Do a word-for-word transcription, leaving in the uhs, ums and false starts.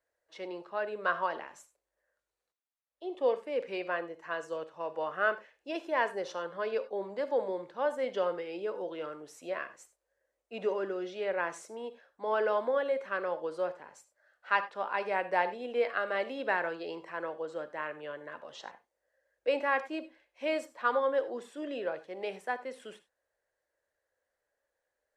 چنین کاری محال است. این طرفه پیوند تضادها با هم یکی از نشانهای عمده و ممتاز جامعه اقیانوسیه است. ایدئولوژی رسمی مالامال تناقضات است، حتی اگر دلیل عملی برای این تناقضات در میان نباشد. به این ترتیب حزب تمام اصولی را که نهضت سوس